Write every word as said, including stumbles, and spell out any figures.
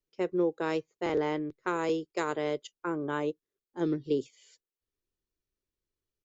cefnogaeth felen, cae, garej, angau ymhlith.